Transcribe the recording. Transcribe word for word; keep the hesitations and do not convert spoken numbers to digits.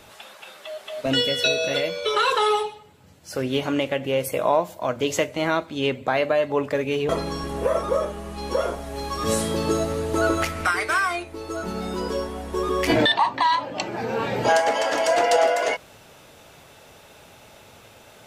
बंद कैसे होता है। सो so, ये हमने कर दिया इसे ऑफ, और देख सकते हैं आप ये बाय बाय बोल करके ही हो। Bye bye.